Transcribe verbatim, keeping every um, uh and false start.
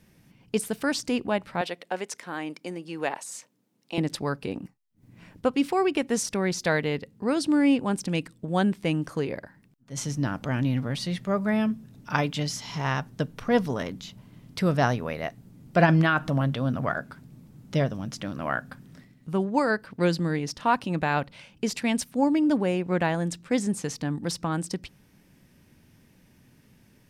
It's the first statewide project of its kind in the U S, and it's working. But before we get this story started, Rosemarie wants to make one thing clear. This is not Brown University's program. I just have the privilege to evaluate it. But I'm not the one doing the work. They're the ones doing the work. The work Rosemarie is talking about is transforming the way Rhode Island's prison system responds to people.